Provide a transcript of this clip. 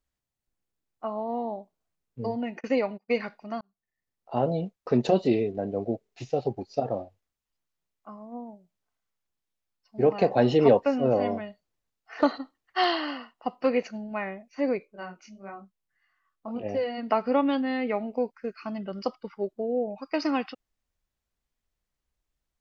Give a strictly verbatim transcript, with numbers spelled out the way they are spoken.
어, 음. 너는 그새 영국에 갔구나. 아니, 근처지. 난 영국 비싸서 못 살아. 어, 이렇게 정말 관심이 바쁜 없어요. 삶을, 바쁘게 정말 살고 있구나, 친구야. 그래. 아무튼, 나 그러면은 영국 그 가는 면접도 보고 학교 생활 좀